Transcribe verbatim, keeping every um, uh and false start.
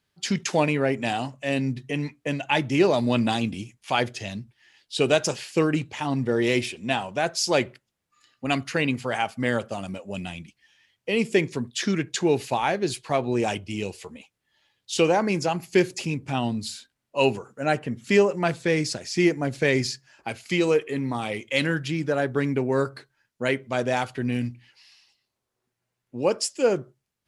two twenty right now. And in an ideal, I'm one ninety, five ten. So that's a thirty pound variation. Now that's like when I'm training for a half marathon, I'm at one ninety. Anything from two to two oh five is probably ideal for me. So that means I'm fifteen pounds over, and I can feel it in my face. I see it in my face. I feel it in my energy that I bring to work right by the afternoon. What's the